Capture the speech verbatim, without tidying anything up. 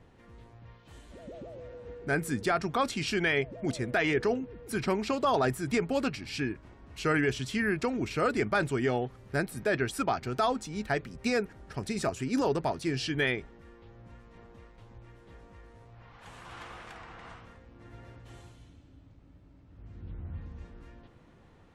男子家住高崎市内，目前待业中，自称收到来自电波的指示。十二月十七日中午十二点半左右，男子带着四把折刀及一台笔电，闯进小学一楼的保健室内。